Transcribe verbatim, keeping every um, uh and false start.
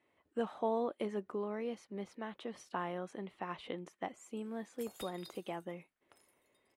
The whole is a glorious mismatch of styles and fashions that seamlessly blend together.